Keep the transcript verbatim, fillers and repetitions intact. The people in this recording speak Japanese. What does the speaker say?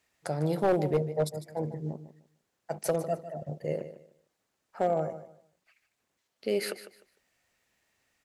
が日本で勉強した感じの発音だったので、はい。で、そ